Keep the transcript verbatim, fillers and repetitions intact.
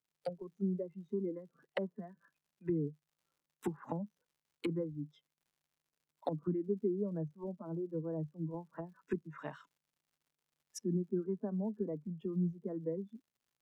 On continue d'afficher les lettres F R, B E, pour France et Belgique. Entre les deux pays, on a souvent parlé de relations grand frère, petit frère. Ce n'est que récemment que la culture musicale belge